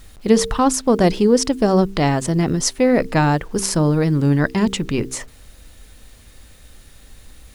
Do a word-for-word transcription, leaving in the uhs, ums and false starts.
It is possible that he was developed as an atmospheric god with solar and lunar attributes.